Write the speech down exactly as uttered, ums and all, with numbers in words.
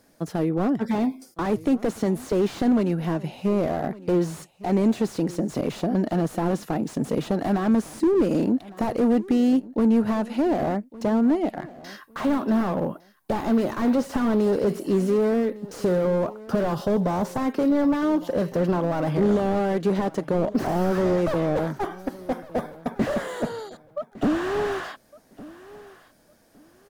I'll tell you why. Okay. I think the sensation when you have hair is an interesting sensation and a satisfying sensation, and I'm assuming that it would be when you have hair down there. I don't know. Yeah, I mean, I'm just telling you, it's easier to put a whole ball sack in your mouth if there's not a lot of hair. Lord, you had to go all the way there.